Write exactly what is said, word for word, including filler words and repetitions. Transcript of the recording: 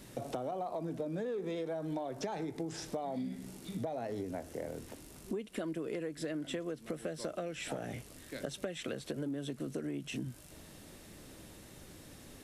Vele, amit a nővéremmel Csahi Pusztán beleénekelt. We'd come to Érek-Zemcse with Professor Alsfai, a specialist in the music of the region.